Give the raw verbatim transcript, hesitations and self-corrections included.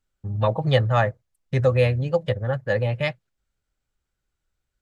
một góc nhìn thôi, khi tôi nghe với góc nhìn của nó sẽ nghe khác.